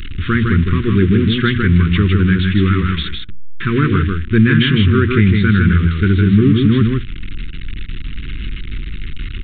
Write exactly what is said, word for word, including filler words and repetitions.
Franklin probably won't strengthen much over the next few hours. However, the National Hurricane Center notes that as it moves north